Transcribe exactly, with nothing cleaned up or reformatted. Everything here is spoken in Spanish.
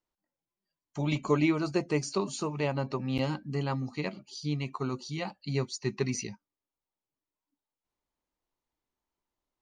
Publicó libros de texto sobre anatomía de la mujer, ginecología y obstetricia.